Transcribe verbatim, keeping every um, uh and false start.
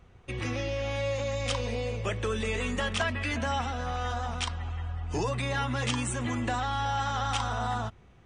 बटोले रहिंदा तकदा हो गया मरीज मुंडा।